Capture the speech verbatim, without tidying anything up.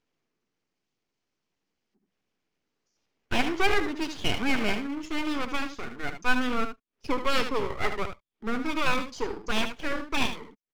咱真的不是前面没他们说那个在什么，在那个 Quebec 呃不，蒙特利尔酒家偷蛋